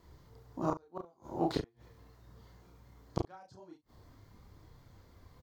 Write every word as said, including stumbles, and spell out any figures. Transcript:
Well, well, okay. But God told me,